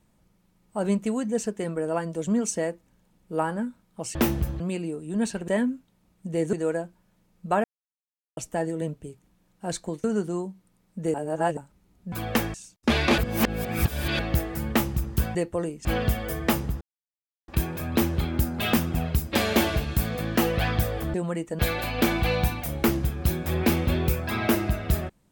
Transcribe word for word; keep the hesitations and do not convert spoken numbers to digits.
El vint-i-vuit de setembre de l'any dos mil set, l'Anna, el seu Emilio i una servent de Dora van a l'estadi olímpic a escoltar Dudu de Dada de Police. El seu marit